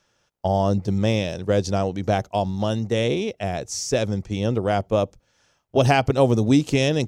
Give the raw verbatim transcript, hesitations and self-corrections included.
on demand. Reg and I will be back on Monday at seven p.m. to wrap up what happened over the weekend,